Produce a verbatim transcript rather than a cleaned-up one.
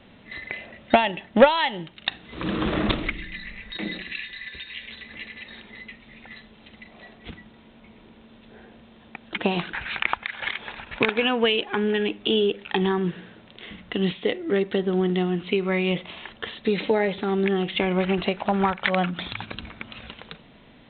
Run! Run! Okay. We're gonna wait. I'm gonna eat, and I'm gonna sit right by the window and see where he is. Because before I saw him in the next yard, we're gonna take one more glimpse.